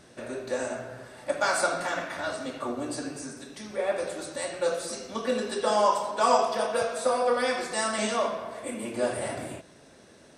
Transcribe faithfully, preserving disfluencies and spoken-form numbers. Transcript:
A good time. And by some kind of cosmic coincidences, the two rabbits were standing up looking at the dogs. The dogs jumped up and saw the rabbits down the hill, and they got happy.